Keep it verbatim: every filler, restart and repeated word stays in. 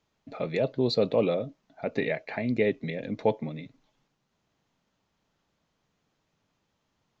Ein paar wertloser Dollar hatte er kein Geld mehr im Portemonnaie.